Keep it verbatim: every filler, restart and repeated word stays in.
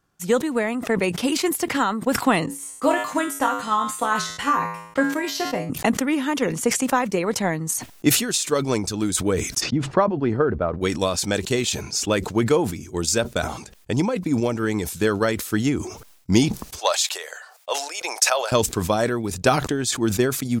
you'll be wearing for vacations to come with Quince. Go to quince.com slash pack for free shipping and three sixty-five day returns. If you're struggling to lose weight, you've probably heard about weight loss medications like Wegovy or Zepbound, and you might be wondering if they're right for you. Meet PlushCare, a leading telehealth provider with doctors who are there for you